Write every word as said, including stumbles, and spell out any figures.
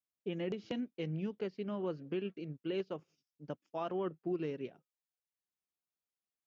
In addition, a new casino was built in place of the forward pool area.